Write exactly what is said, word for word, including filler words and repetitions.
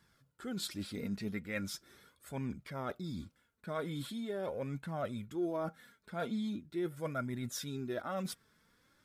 Künstliche Intelligenz von K I. K I hier und K I dort, K I, die Wundermedizin der Arns.